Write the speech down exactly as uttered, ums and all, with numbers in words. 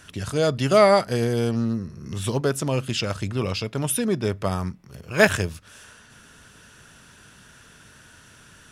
כי אחרי הדירה, זו בעצם הרכישה הכי גדולה שאתם עושים מדי פעם, רכב.